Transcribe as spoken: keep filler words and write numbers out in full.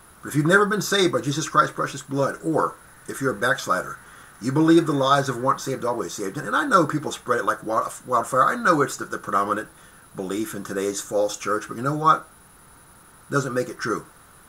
But if you've never been saved by Jesus Christ's precious blood, or if you're a backslider, you believe the lies of once saved, always saved. And I know people spread it like wildfire. I know it's the, the predominant belief in today's false church. But you know what? It doesn't make it true.